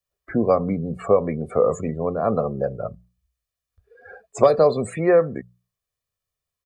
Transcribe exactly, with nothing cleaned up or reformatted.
pyramidenförmigen Veröffentlichungen in anderen Ländern. zweitausendvier